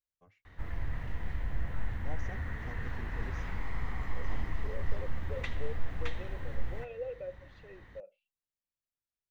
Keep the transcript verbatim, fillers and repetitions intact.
Dersen ufaktaki polis. Bu aralar bende şey var.